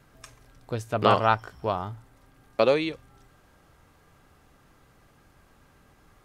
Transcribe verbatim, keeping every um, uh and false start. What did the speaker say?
Questa no. baracca qua. Vado io.